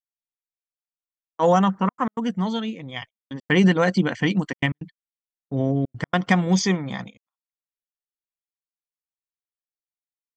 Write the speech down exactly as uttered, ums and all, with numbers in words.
هو انا بصراحه من وجهه نظري ان يعني الفريق دلوقتي بقى فريق متكامل، وكمان كام موسم يعني